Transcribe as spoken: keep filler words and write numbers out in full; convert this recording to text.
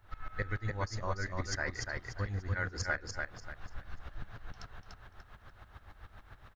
Everything was already decided. Going with her the side to side.